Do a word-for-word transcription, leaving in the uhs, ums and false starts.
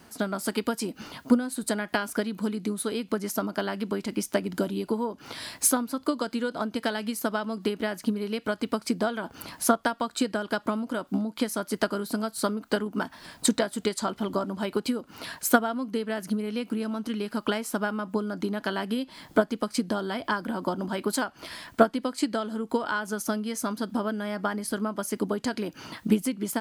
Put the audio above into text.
नसकेपछि पुनः सूचना टाँस गरी भोलि दिउँसो एक बजेसम्मका लागि बैठक स्थगित गरिएको हो। संसदको गतिरोध अन्त्यका लागि सभामुख देवराज घिमिरेले प्रतिपक्षी दल र सत्तापक्षीय दलका प्रमुख र मुख्य सचेतकहरूसँग संयुक्त रूपमा छुट्टा छुट्टै छलफल गर्नुभएको थियो। सभामुख देवराज घिमिरेले गृहमन्त्री लेखकलाई सभामा बोल्न दिनका लागि प्रतिपक्षी दललाई आग्रह गर्नुभएको छ। प्रतिपक्षी दलहरूको आज संघीय संसद भवन नयाँ बानेश्वरमा बसेको बैठकले भिजिट भिसा